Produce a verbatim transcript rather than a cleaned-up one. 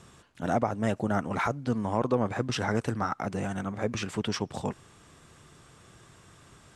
انا ابعد ما يكون عن، ولحد النهارده ما بحبش الحاجات المعقده، يعني انا ما بحبش الفوتوشوب خالص.